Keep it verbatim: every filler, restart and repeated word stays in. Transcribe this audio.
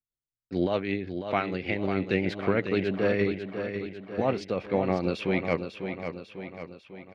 Lovey, finally handling things correctly today. A lot of stuff going on this week. This week. This week. This week.